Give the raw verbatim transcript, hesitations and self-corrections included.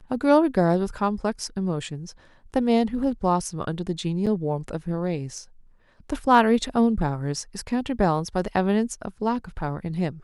A girl regards with complex emotions the man who has blossomed under the genial warmth of her rays. The flattery to own powers is counterbalanced by the evidence of lack of power in him.